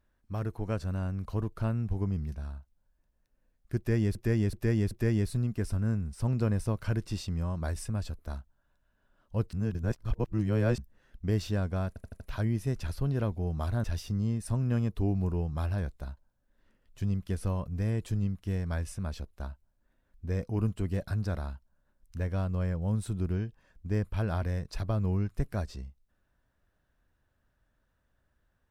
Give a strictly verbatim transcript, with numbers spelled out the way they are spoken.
마르코가 전한 거룩한 복음입니다. 그때 예수 때 예수 때 예수 때 예수님께서는 성전에서 가르치시며 말씀하셨다. 어찌느냐 법을여야 메시아가 다윗의 자손이라고 말한 자신이 성령의 도움으로 말하였다. 주님께서 내 주님께 말씀하셨다. 내 오른쪽에 앉아라. 내가 너의 원수들을 내 발 아래 잡아놓을 때까지.